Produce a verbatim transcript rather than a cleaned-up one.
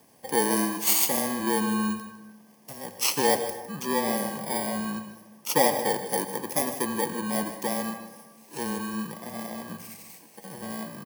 the sanguine trip drain and transfer case, so the kind of thing that you might have done in um, um,